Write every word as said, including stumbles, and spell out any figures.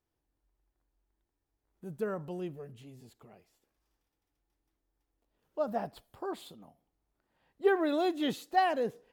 that they're a believer in Jesus Christ? Well, that's personal. Your religious status